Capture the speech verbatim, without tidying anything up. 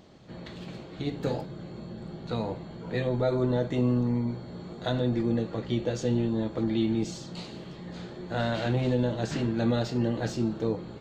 Ito. So, pero bago natin, ano, hindi ko nagpakita sa inyo na paglinis. Uh, ano yun na ng asin, lamasin ng asin to.